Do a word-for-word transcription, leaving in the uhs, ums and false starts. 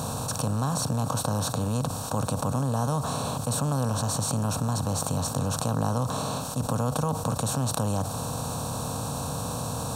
que más me ha costado escribir, porque por un lado es uno de los asesinos más bestias de los que he hablado, y por otro porque es una historia